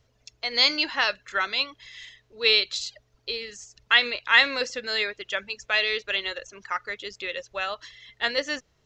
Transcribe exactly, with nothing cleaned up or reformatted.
And then you have drumming, which is, I'm, I'm most familiar with the jumping spiders, but I know that some cockroaches do it as well. And this is